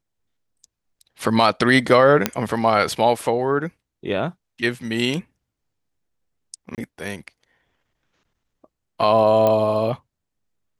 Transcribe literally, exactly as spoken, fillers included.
For my three guard, um, for my small forward, Yeah. give me, let me think. Uh,